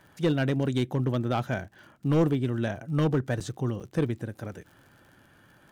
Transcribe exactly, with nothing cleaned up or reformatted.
அரசியல் நடைமுறையை கொண்டு வந்ததாக நோர்வேயில் உள்ள நோபல் பரிசு குழு தெரிவித்திருக்கிறது.